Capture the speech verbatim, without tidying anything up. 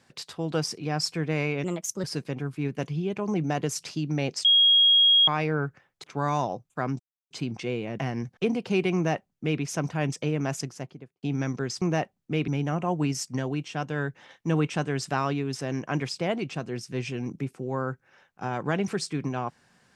told us yesterday in an exclusive interview that he had only met his teammates prior to withdrawal from Team J, and, and indicating that maybe sometimes A M S executive team members that maybe may not always know each other, know each other's values, and understand each other's vision before uh, running for student office.